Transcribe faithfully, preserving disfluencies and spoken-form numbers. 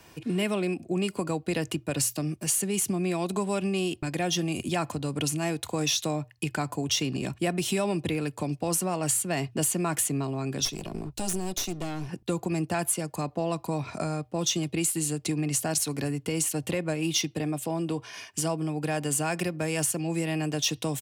Ne volim u nikoga upirati prstom. Svi smo mi odgovorni, a građani jako dobro znaju tko je što i kako učinio. Ja bih i ovom prilikom pozvala sve da se maksimalno angažiramo. To znači da dokumentacija koja polako uh, počinje pristizati u Ministarstvo graditeljstva treba ići prema Fondu za obnovu grada Zagreba i ja sam uvjerena da će to